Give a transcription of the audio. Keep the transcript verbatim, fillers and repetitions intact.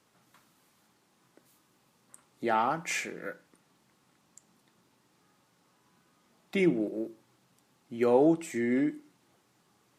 牙齿。第五，邮局。